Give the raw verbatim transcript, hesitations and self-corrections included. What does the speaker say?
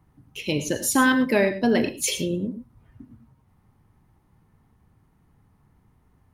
其實三句不離錢